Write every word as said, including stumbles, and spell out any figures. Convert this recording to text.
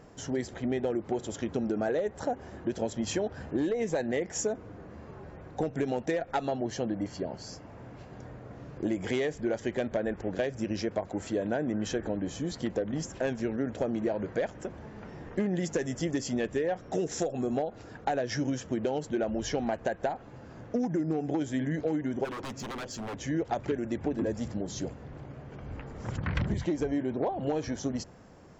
sont exprimés dans le post-scriptum de ma lettre de transmission, les annexes complémentaires à ma motion de défiance. Les griefs de l'African Panel Progress dirigé par Kofi Annan et Michel Candesus qui établissent un virgule trois milliard de pertes. Une liste additive des signataires conformément à la jurisprudence de la motion Matata où de nombreux élus ont eu le droit de retirer leur signature après le dépôt de la dite motion. Puisqu'ils avaient eu le droit, moi je sollicite